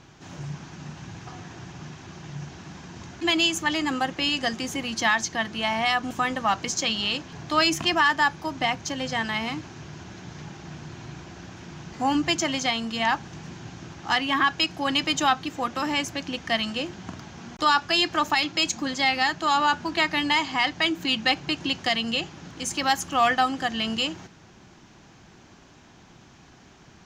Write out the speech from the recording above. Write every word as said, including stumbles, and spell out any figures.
मैंने इस वाले नंबर पे गलती से रिचार्ज कर दिया है, अब फंड वापस चाहिए। तो इसके बाद आपको बैक चले जाना है, होम पे चले जाएंगे आप और यहाँ पे कोने पे जो आपकी फ़ोटो है इस पर क्लिक करेंगे तो आपका ये प्रोफाइल पेज खुल जाएगा। तो अब आपको क्या करना है, हेल्प एंड फीडबैक पे क्लिक करेंगे। इसके बाद स्क्रॉल डाउन कर लेंगे